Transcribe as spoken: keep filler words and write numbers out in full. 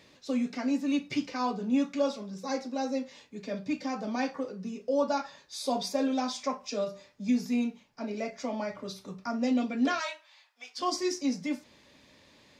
So you can easily pick out the nucleus from the cytoplasm. You can pick out the micro, the other subcellular structures using an electron microscope. And then number nine, mitosis is different.